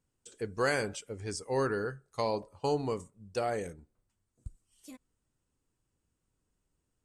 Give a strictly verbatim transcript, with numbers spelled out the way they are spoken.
a branch of his order called Home of Dayan.